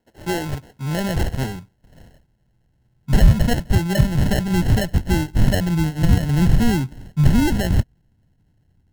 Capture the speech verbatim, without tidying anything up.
his ministry. John chapter eleven, seventy-six to seventy-nine, we see Jesus